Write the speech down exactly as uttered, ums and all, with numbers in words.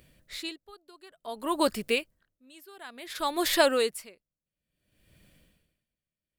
শিল্পোদ্যোগের অগ্রগতিতে মিজোরামের সমস্যা রয়েছে।